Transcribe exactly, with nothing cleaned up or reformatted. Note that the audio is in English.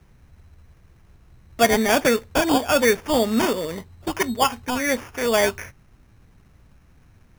But another, any other full moon, he could walk the earth for like